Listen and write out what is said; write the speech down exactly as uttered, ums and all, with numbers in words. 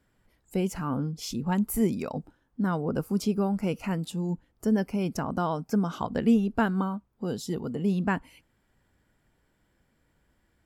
非常喜欢自由。那我的夫妻宫可以看出真的可以找到这么好的另一半吗？或者是我的另一半